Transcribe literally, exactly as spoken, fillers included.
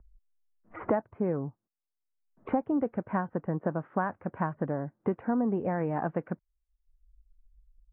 Step two. Checking the capacitance of a flat capacitor. Determine the area of the capacitance.